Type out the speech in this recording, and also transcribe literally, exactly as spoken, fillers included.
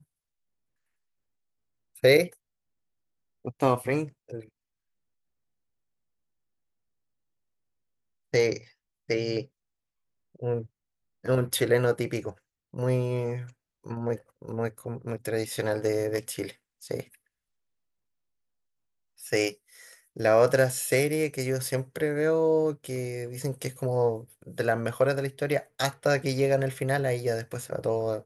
Sí, Gustavo Fring. Sí, sí, un, un chileno típico, muy, muy, muy, com- muy tradicional de, de Chile. Sí, sí. La otra serie que yo siempre veo que dicen que es como de las mejores de la historia hasta que llegan al final, ahí ya después se va todo